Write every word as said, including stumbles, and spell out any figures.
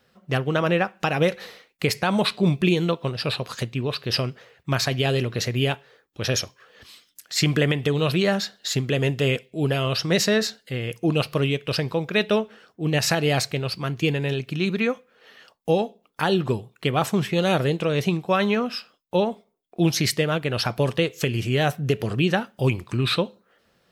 de alguna manera, para ver que estamos cumpliendo con esos objetivos que son más allá de lo que sería, pues eso, simplemente unos días, simplemente unos meses, eh, unos proyectos en concreto, unas áreas que nos mantienen en el equilibrio, o algo que va a funcionar dentro de cinco años, o un sistema que nos aporte felicidad de por vida, o incluso